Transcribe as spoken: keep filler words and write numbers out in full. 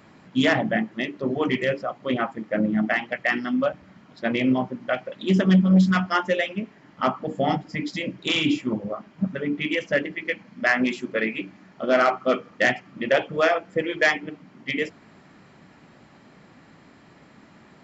किया है बैंक ने, तो वो डिटेल्स आपको यहाँ फिल करनी है। बैंक का टैन नंबर, उसका नेम ऑफ इंस्पेक्टर, ये सब इन्फॉर्मेशन आप कहाँ से लेंगे? आपको फॉर्म सिक्सटीन ए इशू होगा, मतलब एक टीडीएस सर्टिफिकेट बैंक इशू करेगी। अगर आपका टैक्स डिडक्ट हुआ है फिर भी बैंक में टीडीएस